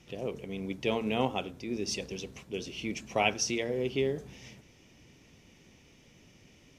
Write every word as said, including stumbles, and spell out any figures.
out. I mean, we don't know how to do this yet. There's a, there's a huge privacy area here.